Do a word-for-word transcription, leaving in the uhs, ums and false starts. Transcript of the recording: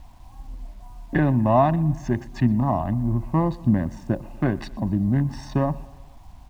In nineteen sixty-nine, the first myth set foot on the moon's surface.